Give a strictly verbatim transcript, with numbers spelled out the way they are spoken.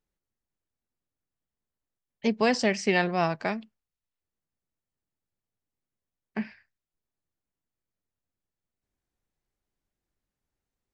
Y puede ser sin albahaca.